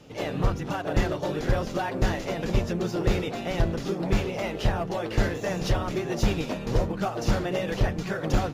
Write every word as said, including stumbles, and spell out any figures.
And Monty Python and the Holy Grail's Black Knight, and Benito Mussolini and the Blue Meanie, and Cowboy Curtis and John B. the Genie, Robocop, the Terminator, Captain Kirk and Doug.